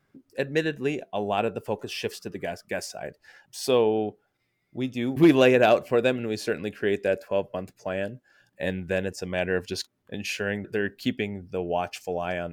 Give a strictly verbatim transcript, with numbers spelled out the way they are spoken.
admittedly, a lot of the focus shifts to the guest, guest side. So we do, we lay it out for them, and we certainly create that twelve month plan. And then it's a matter of just ensuring they're keeping the watchful eye on